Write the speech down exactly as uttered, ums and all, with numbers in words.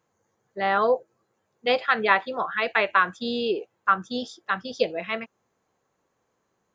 แล้วได้ทานยาที่หมอให้ไปตามที่ ตามที่ ตามที่เขียนไว้ให้ไหม?